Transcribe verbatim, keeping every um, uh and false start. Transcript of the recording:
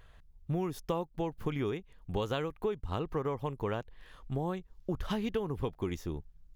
মোৰ ষ্টক পৰ্টফলিঅ'ই বজাৰতকৈ ভাল প্ৰদৰ্শন কৰাত মই উৎসাহিত অনুভৱ কৰিছোঁ।